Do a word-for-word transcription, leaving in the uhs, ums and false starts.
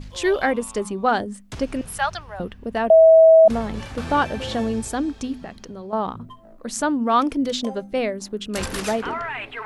True artist as he was, Dickens seldom wrote without in mind the thought of showing some defect in the law, or some wrong condition of affairs which might be righted.